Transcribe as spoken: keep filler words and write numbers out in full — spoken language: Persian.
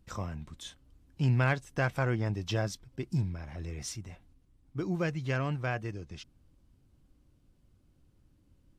خواهند بود. این مرد در فرایند جذب به این مرحله رسیده. به او و دیگران وعده داده شد